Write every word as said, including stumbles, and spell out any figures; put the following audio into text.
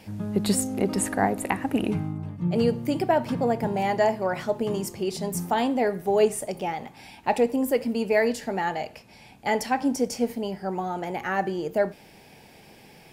It just, it describes Abby. And you think about people like Amanda who are helping these patients find their voice again after things that can be very traumatic. And talking to Tiffany, her mom, and Abby, they're